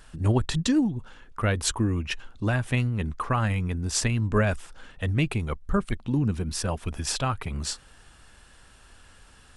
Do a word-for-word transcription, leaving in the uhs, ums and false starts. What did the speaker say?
"Know what to do!" cried Scrooge, laughing and crying in the same breath, and making a perfect loon of himself with his stockings.